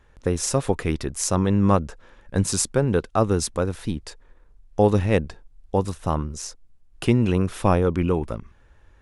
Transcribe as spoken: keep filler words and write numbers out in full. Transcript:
They suffocated some in mud, and suspended others by the feet, or the head, or the thumbs, kindling fire below them.